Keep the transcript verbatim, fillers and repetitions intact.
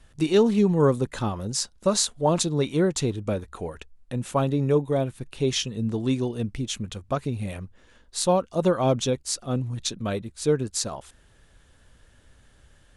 The ill humor of the Commons, thus wantonly irritated by the court, and finding no gratification in the legal impeachment of Buckingham, sought other objects on which it might exert itself.